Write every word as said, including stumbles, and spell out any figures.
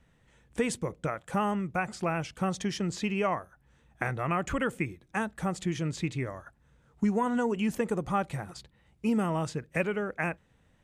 Facebook.com backslash ConstitutionCTR, and on our Twitter feed at ConstitutionCTR. We want to know what you think of the podcast. Email us at editor at